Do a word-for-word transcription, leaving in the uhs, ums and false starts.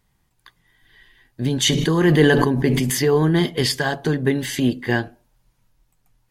Vincitore della competizione è stato il Benfica.